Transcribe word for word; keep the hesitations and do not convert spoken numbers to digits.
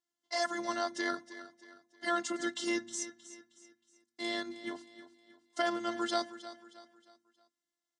everyone out there, parents with their kids, and you know, family members out there.